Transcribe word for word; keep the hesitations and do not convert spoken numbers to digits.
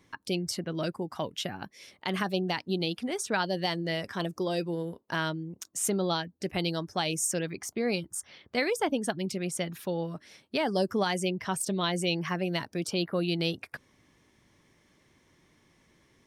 adapting to the local culture and having that uniqueness rather than the kind of global, um, similar, depending on place sort of experience. There is, I think, something to be said for, yeah, localizing, customizing, having that boutique or unique